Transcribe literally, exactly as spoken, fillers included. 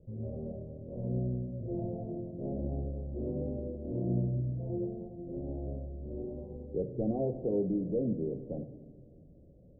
It can also be dangerous sometimes.